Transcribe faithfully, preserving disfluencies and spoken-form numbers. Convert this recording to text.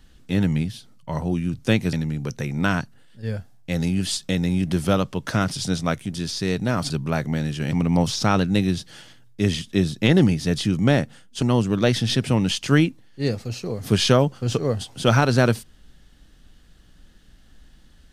enemies or who you think is enemy, but they not. Yeah. And then you and then you develop a consciousness like you just said now. So the black man is your enemy. One of the most solid niggas is is enemies that you've met. So those relationships on the street. Yeah, for sure. For sure. For so, sure. So how does that affect?